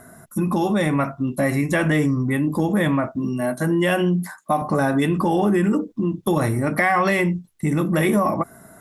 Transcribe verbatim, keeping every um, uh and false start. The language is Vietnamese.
biến cố về mặt tài chính gia đình, biến cố về mặt à, thân nhân, hoặc là biến cố đến lúc tuổi nó cao lên thì lúc đấy họ